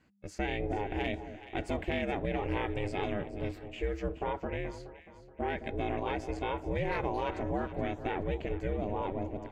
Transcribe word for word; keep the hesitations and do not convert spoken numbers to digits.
saying that, hey, it's okay that we don't have these other these future properties, right, that are licensed off. We have a lot to work with that we can do a lot with with the